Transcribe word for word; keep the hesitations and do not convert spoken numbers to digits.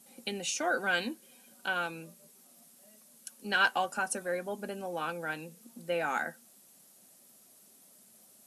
in the short run, um, not all costs are variable, but in the long run, they are.